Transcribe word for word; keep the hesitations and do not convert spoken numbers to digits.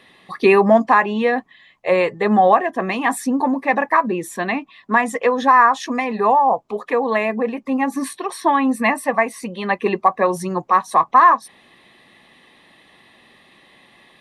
porque eu montaria, é, demora também, assim como quebra-cabeça, né? Mas eu já acho melhor, porque o Lego, ele tem as instruções, né? Você vai seguindo aquele papelzinho passo a passo.